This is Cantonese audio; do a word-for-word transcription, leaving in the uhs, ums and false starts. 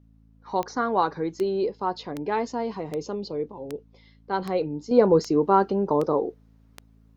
學生話佢知發祥街西係喺深水埗，但係唔知有冇小巴經嗰度